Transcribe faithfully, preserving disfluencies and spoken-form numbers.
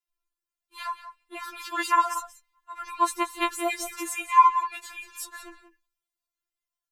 Ja, mich durchaus, aber du musst dir selbst die Seele haben, mit ihnen zu finden.